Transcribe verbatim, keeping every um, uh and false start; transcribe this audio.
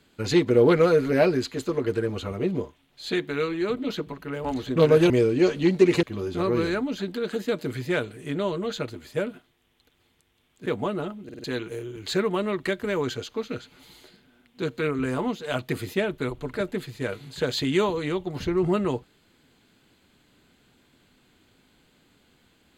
Sí, pero bueno, es real, es que esto es lo que tenemos ahora mismo. Sí, pero yo no sé por qué le llamamos inteligencia. No, no, yo miedo, yo, yo inteligencia que lo desarrollo. No, pero le llamamos inteligencia artificial, y no, no es artificial. Es humana, es el, el ser humano el que ha creado esas cosas. Entonces, pero le llamamos artificial, pero ¿por qué artificial? O sea, si yo, yo como ser humano